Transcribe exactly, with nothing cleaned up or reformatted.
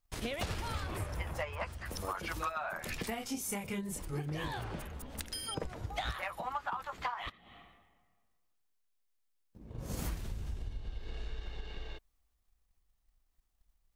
Here it comes! Much obliged. thirty seconds remaining. They're almost out of time.